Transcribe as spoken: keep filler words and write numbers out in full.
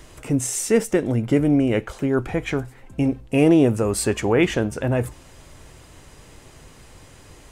consistently given me a clear picture in any of those situations, and I've